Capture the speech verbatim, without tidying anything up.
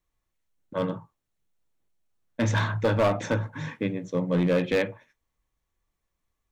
No, no. Esatto, esatto. Quindi insomma ti piace.